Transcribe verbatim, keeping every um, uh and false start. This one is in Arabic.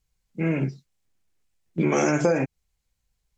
امم ما انا فاهم.